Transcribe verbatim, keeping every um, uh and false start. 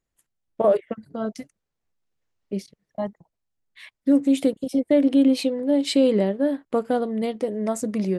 O işaret saati, işaret saati. Yok işte kişisel gelişimden şeyler de bakalım nerede nasıl biliyor.